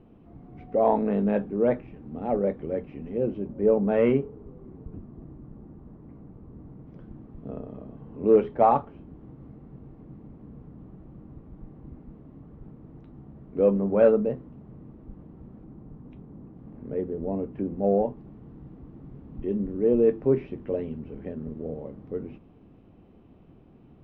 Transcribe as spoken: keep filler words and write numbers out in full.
strongly in that direction. My recollection is that Bill May, uh, Lewis Cox, Governor Weatherby, maybe one or two more, didn't really push the claims of Henry Ward. Pretty